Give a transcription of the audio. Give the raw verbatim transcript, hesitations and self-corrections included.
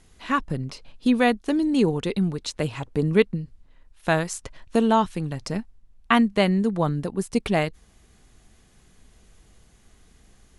happened, he read them in the order in which they had been written. First the laughing letter, and then the one that was declared